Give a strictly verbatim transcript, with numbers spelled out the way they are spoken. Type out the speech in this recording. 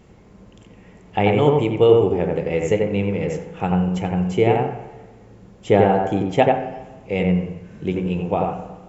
I know people who have the exact name as Hang Chang Chieh, Chia Tee Chiak, and Linn In Hua.